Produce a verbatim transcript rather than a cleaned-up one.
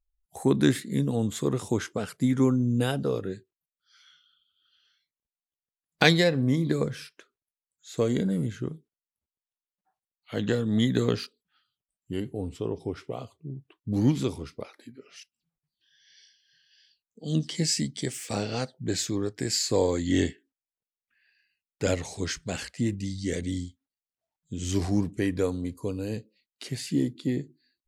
خودش این عنصر خوشبختی رو نداره. اگر می داشت سایه نمی شد. اگر می داشت یک عنصر خوشبخت بود، بروز خوشبختی داشت. اون کسی که فقط به صورت سایه در خوشبختی دیگری ظهور پیدا میکنه کسیه که